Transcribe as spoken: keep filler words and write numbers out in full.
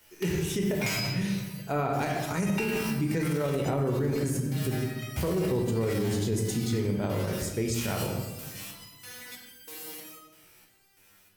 yeah. Uh, I, I think because we're on the outer rim, because the protocol droid was just teaching about like space travel.